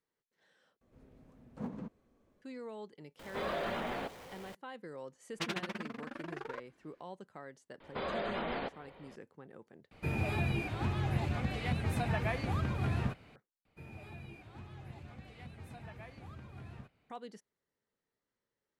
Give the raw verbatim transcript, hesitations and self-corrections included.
two-year-old in a carry-on bag, and my five-year-old systematically working his way through all the cards that play T V and electronic music when opened. Probably just